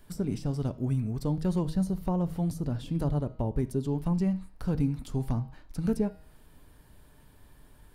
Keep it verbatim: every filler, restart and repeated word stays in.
室里消失的无影无踪。教授像是发了疯似的寻找他的宝贝蜘蛛。房间、客厅、厨房，整个家